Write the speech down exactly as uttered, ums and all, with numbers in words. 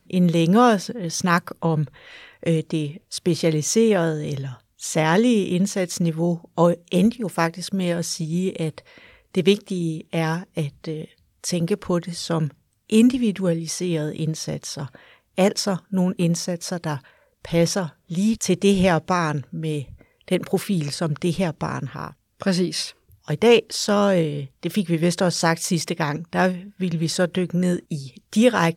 en længere snak om øh, det specialiserede eller særlige indsatsniveau, og endte jo faktisk med at sige, at det vigtige er at øh, tænke på det som individualiserede indsatser, altså nogle indsatser, der passer lige til det her barn med den profil, som det her barn har. Præcis. Og i dag, så, øh, det fik vi vist også sagt sidste gang, der ville vi så dykke ned i direkte